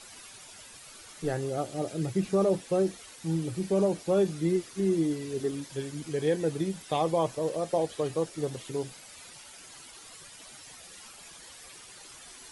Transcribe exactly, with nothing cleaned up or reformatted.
يعني ما فيش ولا اوفسايد، ما فيش ولا اوفسايد دي لل- لل- لريال مدريد بتاع اربع اربع اوفسايدات لبرشلونه.